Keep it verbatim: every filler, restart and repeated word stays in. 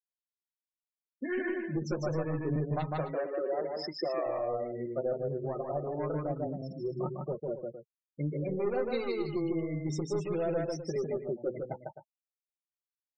De esa manera tenemos más calidad torácica para resguardar órganos y demás cosas. En verdad que se puede llegar al extremo.